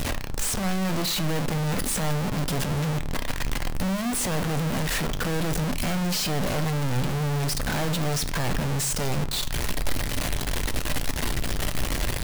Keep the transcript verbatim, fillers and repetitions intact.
smiled as she read the note silently given her, and then said with an effort greater than any she had ever made in the most arduous part on the stage,